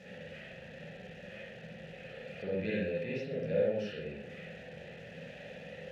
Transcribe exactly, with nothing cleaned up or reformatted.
Колыбельная песня для ушей.